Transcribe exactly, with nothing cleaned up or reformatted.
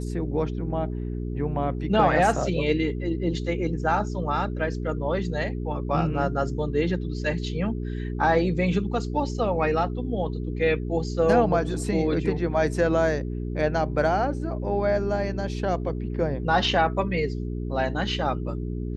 se eu gosto de uma, de uma picanha. Não, é assada. Assim, ele, eles, tem, eles assam lá, traz pra nós, né? Com a, com a, uhum. na, nas bandejas, tudo certinho. Aí vem junto com as porções. Aí lá tu monta, tu quer porção. Não, mas assim, eu entendi, mas ela é, é na brasa ou ela é na chapa, a picanha? Na chapa mesmo. Lá é na chapa.